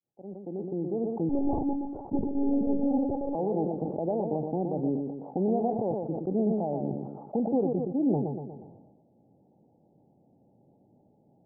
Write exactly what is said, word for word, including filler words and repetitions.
областной больницы. У меня вопрос, господин Михайлович. Культура эффективна?